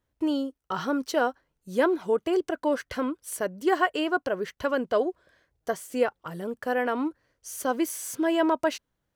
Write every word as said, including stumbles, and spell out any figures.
पत्नी अहं च यं होटेल्प्रकोष्ठं सद्यः एव प्रविष्टवन्तौ तस्य अलङ्करणं सविस्मयम् अपश्यम्।